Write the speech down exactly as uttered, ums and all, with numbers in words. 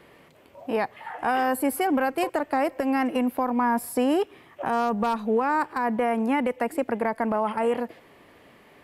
Ya, uh, Sisil, berarti terkait dengan informasi uh, bahwa adanya deteksi pergerakan bawah air